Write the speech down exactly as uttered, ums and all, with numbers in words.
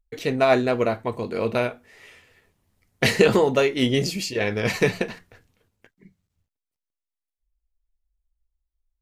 kendi haline bırakmak oluyor. O da o da ilginç bir şey yani.